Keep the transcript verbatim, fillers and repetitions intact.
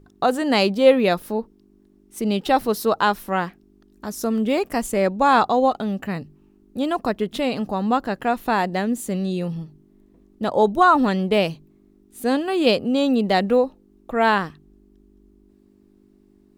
ɔdze Nigeriafo sinitwafo so afra. Asomdwoe kasaebɔ a ɔwɔ Nkran nye no kɔtwetwe nkɔmmɔ kakra fa dam sin yi ho. Na obua hon dɛ sin no yɛ n'enyidado koraa.